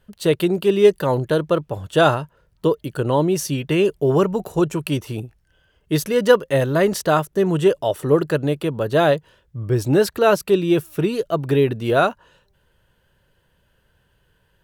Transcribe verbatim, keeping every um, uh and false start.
Check in के लिए counter पर पहुँचा तो इकोनॉमी सीटें ओवरबुक हो चुकी थीं, इसलिए जब एयरलाइन स्टाफ़ ने मुझे ऑफ़लोड करने के बजाय बिज़नेस क्लास के लिए फ़्री अपग्रेड दिया।